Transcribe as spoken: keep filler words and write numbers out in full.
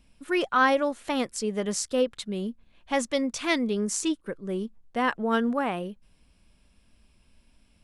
Every idle fancy that escaped me has been tending secretly that one way.